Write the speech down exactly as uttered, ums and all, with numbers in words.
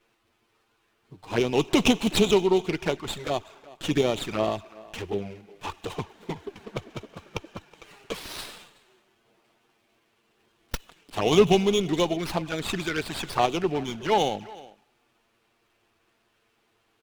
과연 어떻게 구체적으로 그렇게 할 것인가 기대하시라. 개봉박도. 자, 오늘 본문인 누가복음 삼 장 십이 절에서 십사 절을 보면요,